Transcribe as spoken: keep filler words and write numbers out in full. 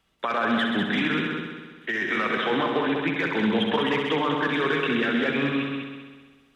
para discutir eh, la reforma política con dos proyectos anteriores que ya habían